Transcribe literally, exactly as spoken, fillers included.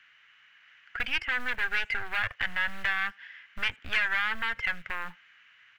Could you tell me the way to Wat Ananda Metyarama temple?